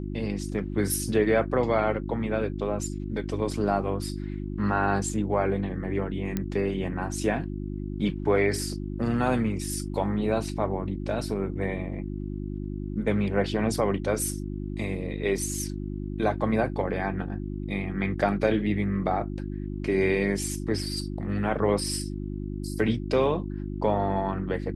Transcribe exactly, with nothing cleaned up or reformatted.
Este, pues llegué a probar comida de todas, de todos lados, más igual en el Medio Oriente y en Asia. Y pues una de mis comidas favoritas o de, de mis regiones favoritas eh, es la comida coreana. Eh, me encanta el bibimbap, que es pues como un arroz frito con vegetales